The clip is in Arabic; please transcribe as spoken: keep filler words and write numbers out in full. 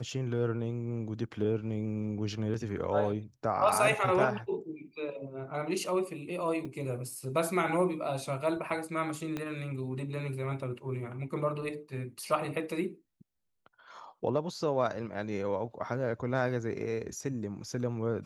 ماشين ليرنينج وديب ليرنينج وجنريتيف اي اي، ايوه. انت اه صحيح، عارف انا برضه انت. كنت انا ماليش قوي في الاي اي وكده، بس بسمع ان هو بيبقى شغال بحاجه اسمها ماشين ليرنينج وديب ليرنينج زي ما انت بتقول. يعني ممكن برضه ايه ت- تشرح لي الحته دي؟ والله بص، هو الم- يعني هو حاجه كلها حاجه زي ايه، سلم سلم